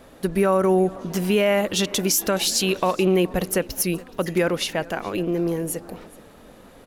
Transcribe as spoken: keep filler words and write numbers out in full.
odbioru, dwie rzeczywistości o innej percepcji odbioru świata, o innym języku.